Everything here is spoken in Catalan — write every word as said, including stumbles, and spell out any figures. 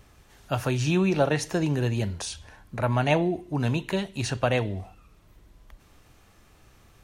Afegiu-hi la resta d'ingredients, remeneu-ho una mica i separeu-ho.